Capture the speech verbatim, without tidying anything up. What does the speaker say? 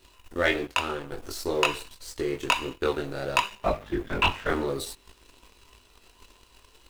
right in time at the slowest stage of building that up, up to kind of tremolos.